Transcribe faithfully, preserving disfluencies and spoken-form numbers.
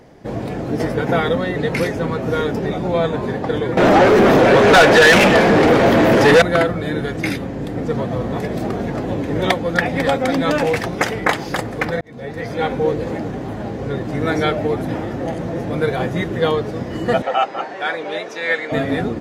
గత అరవై డెబ్బై సంవత్సరాల తెలుగు వాళ్ళ చరిత్రలో కొత్త అధ్యాయం జగన్ గారు నేను రచించబోతా ఉన్నాం. ఇందులో కొందరికి అర్థం కాకపోవచ్చు, కొందరికి డైజెస్ట్ కాకపోవచ్చు, కొందరికి జీర్ణం కాకపోవచ్చు, కొందరికి అజీర్తి కావచ్చు. కానీ మేం చేయగలిగింది లేదు.